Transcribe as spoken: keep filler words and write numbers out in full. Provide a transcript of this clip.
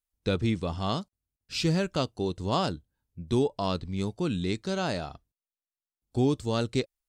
तभी वहां शहर का कोतवाल दो आदमियों को लेकर आया। कोतवाल के